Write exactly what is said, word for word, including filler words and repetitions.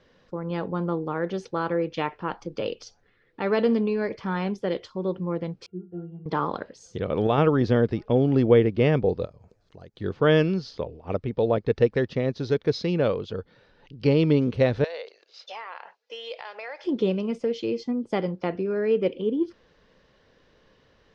California won the largest lottery jackpot to date. I read in the New York Times that it totaled more than two billion dollars. You know, lotteries aren't the only way to gamble, though. Like your friends, a lot of people like to take their chances at casinos or gaming cafes. Yeah. The American Gaming Association said in February that eighty